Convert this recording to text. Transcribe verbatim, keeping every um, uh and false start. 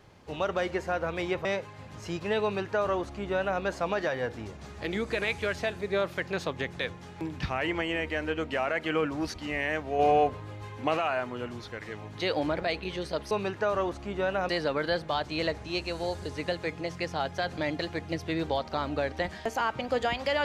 उमर भाई के साथ हमें ये सीखने को मिलता है और उसकी जो है ना हमें समझ आ जाती है। And you connect yourself with your fitness objective. ढाई महीने के अंदर जो ग्यारह किलो लूज़ किए हैं वो मज़ा आया मुझे लूज़ करके। वो जो उमर भाई की जो सबको मिलता है और उसकी जो है ना ज़बरदस्त बात ये लगती है कि वो फिजिकल फिटनेस के साथ साथ मेंटल फिटनेस पे भी बहुत काम करते हैं। बस आप इनको ज्वाइन करें।